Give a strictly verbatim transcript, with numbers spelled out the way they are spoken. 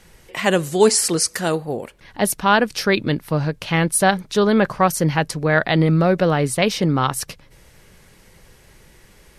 had a voiceless cohort. As part of treatment for her cancer, Julie McCrossan had to wear an immobilisation mask